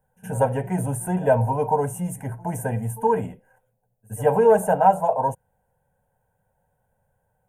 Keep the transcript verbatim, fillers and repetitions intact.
що завдяки зусиллям великоросійських писарів історії з'явилася назва Рос...